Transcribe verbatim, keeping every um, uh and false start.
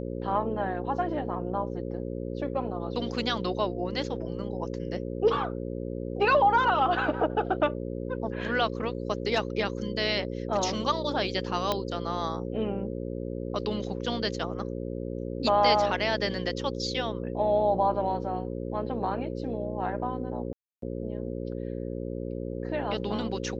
다음날 화장실에서 안 나왔을 듯. 술병 나가지고. 넌 그냥 너가 원해서 먹는 거 같은데? 네가 뭘 알아? 아, 몰라, 그럴 것 같아. 야, 야 근데 그 어. 중간고사 이제 다가오잖아. 응. 아, 너무 걱정되지 않아? 이때 나... 잘해야 되는데 첫 시험을. 어, 맞아 맞아. 완전 망했지 뭐. 알바하느라고 그냥. 큰일 났다. 야, 너는 뭐 조...